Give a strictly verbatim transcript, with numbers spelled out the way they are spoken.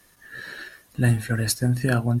La inflorescencia aguanta